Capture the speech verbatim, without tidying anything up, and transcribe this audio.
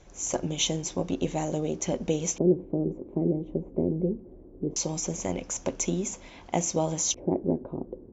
Submissions will be evaluated based on the firm's financial standing, resources and expertise, as well as track record.